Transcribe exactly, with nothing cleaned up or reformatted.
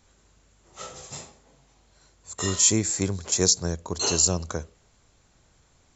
включи фильм честная куртизанка